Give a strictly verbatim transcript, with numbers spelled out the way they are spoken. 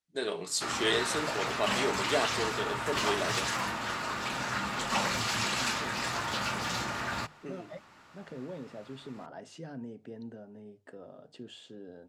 那种学员生活的话，比我们亚洲的氛围来得好。嗯，那可以问一下，就是马来西亚那边的那个，就是